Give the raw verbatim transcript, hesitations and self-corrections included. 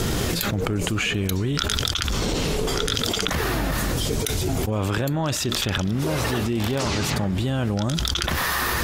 Est-ce qu'on peut le toucher? Oui. On va vraiment essayer de faire masse de dégâts en restant bien loin.